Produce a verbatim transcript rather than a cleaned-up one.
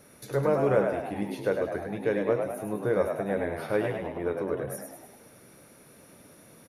Extremaduratik iritsitako teknikari bat izan dute gaztainaren jaien gonbidatu berezi.